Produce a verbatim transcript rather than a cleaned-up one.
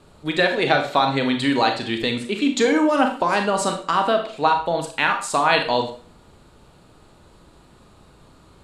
We definitely have fun here. We do like to do things. If you do want to find us on other platforms outside of